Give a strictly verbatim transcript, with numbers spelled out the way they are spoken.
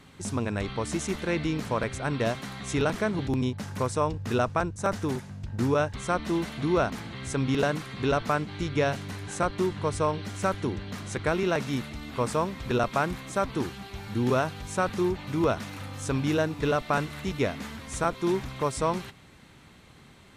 mengenai posisi trading forex Anda, silakan hubungi nol delapan satu dua satu dua sembilan delapan tiga satu nol satu. Sekali lagi, nol delapan satu dua satu dua sembilan delapan tiga satu nol